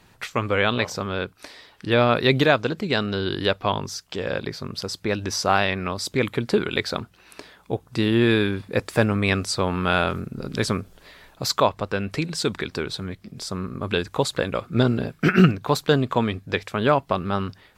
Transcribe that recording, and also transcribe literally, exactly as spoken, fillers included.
från början liksom. Ja. Jag, jag grävde lite grann i japansk liksom, så här, speldesign och spelkultur liksom. Och det är ju ett fenomen som eh, liksom har skapat en till subkultur som, som har blivit cosplayen då. Men cosplayen kommer ju inte direkt från Japan, men